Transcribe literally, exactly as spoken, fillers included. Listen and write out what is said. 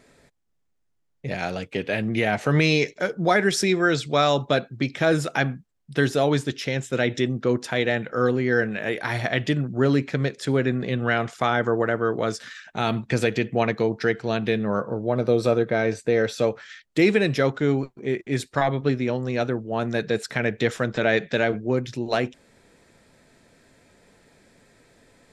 Yeah, I like it. And yeah, for me, uh, wide receiver as well. But because I'm, there's always the chance that I didn't go tight end earlier, and I, I, I didn't really commit to it in, in round five or whatever it was, um, because I did want to go Drake London or or one of those other guys there. So David Njoku is probably the only other one that that's kind of different that I that I would like